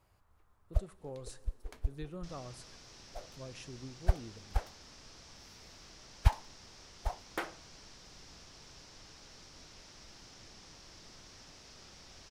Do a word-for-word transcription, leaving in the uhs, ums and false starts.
But of course, if they don't ask, why should we worry them?